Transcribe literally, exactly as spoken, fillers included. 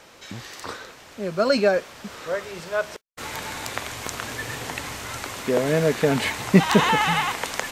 Yeah, belly goat. Reggie's nuts. Go in the country.